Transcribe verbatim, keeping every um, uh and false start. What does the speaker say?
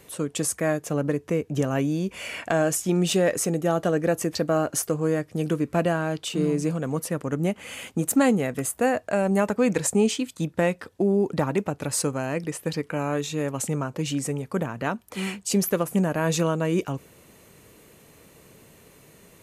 co české celebrity dělají, s tím, že si neděláte legraci třeba z toho, jak někdo vypadá, či no. z jeho nemoci a podobně. Nicméně, vy jste měla takový drsnější vtípek u Dády Patrasové, kdy jste řekla, že vlastně máte žízeň jako Dáda, mm. čím jste vlastně narážela na její alkohol.